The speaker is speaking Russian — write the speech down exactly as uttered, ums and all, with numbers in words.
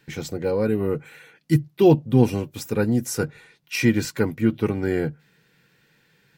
сейчас наговариваю, и тот должен распространиться через компьютерные